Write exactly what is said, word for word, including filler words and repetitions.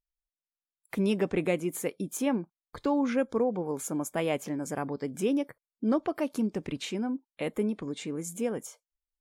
Книга пригодится и тем, кто уже пробовал самостоятельно заработать денег, но по каким-то причинам это не получилось сделать.